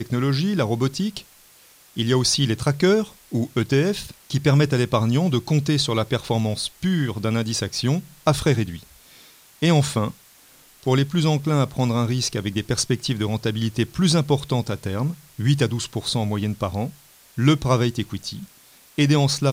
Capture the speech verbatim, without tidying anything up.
technologie, la robotique. Il y a aussi les trackers, ou E T F, qui permettent à l'épargnant de compter sur la performance pure d'un indice action à frais réduits. Et enfin, pour les plus enclins à prendre un risque avec des perspectives de rentabilité plus importantes à terme, huit à douze pour cent en moyenne par an, le private equity, aidé en cela